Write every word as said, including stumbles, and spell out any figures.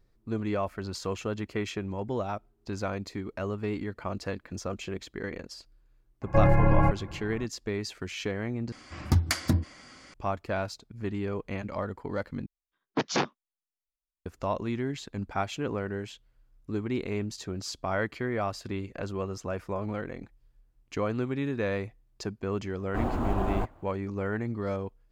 Lumity offers a social education mobile app designed to elevate your content consumption experience. The platform offers a curated space for sharing and podcast, video, and article recommendations. With thought leaders and passionate learners, Lumity aims to inspire curiosity as well as lifelong learning. Join Lumity today to build your learning community while you learn and grow